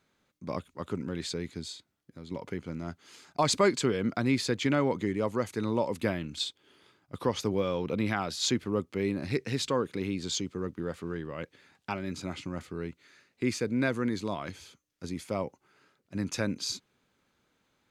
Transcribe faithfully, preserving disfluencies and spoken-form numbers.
but I, I couldn't really see because there was a lot of people in there. I spoke to him and he said, you know what, Goody, I've reffed in a lot of games across the world, and he has Super Rugby. Historically, he's a Super Rugby referee, right, and an international referee. He said never in his life has he felt an intense